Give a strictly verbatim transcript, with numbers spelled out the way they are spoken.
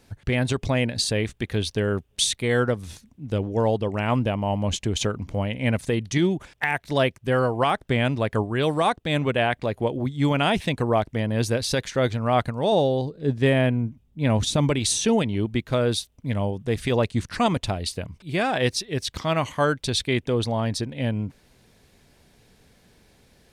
Bands are playing it safe because they're scared of the world around them almost to a certain point. And if they do act like they're a rock band, like a real rock band would act, like what we, you and I think a rock band is, that sex, drugs, and rock and roll, then, you know, somebody's suing you because, you know, they feel like you've traumatized them. Yeah, it's it's kind of hard to skate those lines and, and